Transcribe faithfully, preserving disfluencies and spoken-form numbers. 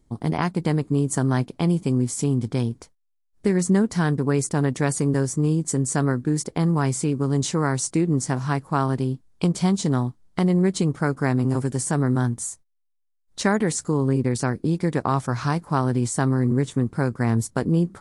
and academic needs unlike anything we've seen to date. There is no time to waste on addressing those needs, and Summer Boost N Y C will ensure our students have high-quality, intentional, and enriching programming over the summer months. Charter school leaders are eager to offer high-quality summer enrichment programs but need